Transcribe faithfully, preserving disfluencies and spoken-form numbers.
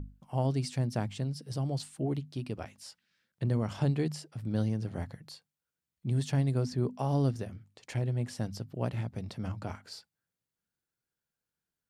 all these transactions is almost forty gigabytes, and there were hundreds of millions of records. And he was trying to go through all of them to try to make sense of what happened to Mount Gox.